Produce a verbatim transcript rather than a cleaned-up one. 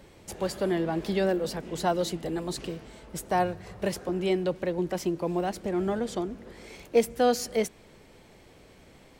Puesto en el banquillo de los acusados y tenemos que estar respondiendo preguntas incómodas, pero no lo son. Estos... estos